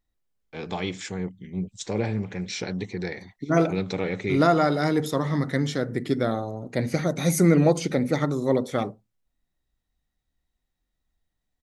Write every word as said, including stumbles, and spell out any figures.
آه، ضعيف شويه، مستوى الاهلي ما كانش قد كده يعني. لا ولا لا انت رايك ايه؟ لا لا الاهلي بصراحه ما كانش قد كده. كان في حاجه تحس ان الماتش كان فيه حاجه غلط فعلا.